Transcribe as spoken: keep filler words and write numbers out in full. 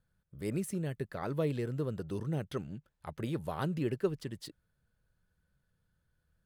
வெனிஸி நாட்டு கால்வாயிலேர்ந்து வந்த துர்நாற்றம் அப்படியே வாந்தி எடுக்க வச்சிடுச்சு.